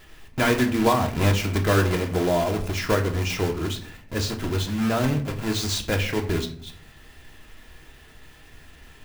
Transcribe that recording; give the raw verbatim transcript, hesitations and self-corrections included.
Neither do I, answered the guardian of the law with a shrug of his shoulders, as if it was none of his especial business.